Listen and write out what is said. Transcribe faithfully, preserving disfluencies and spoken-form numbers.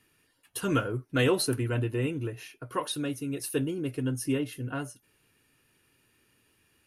Tummo may also be rendered in English, approximating its phonemic enunciation as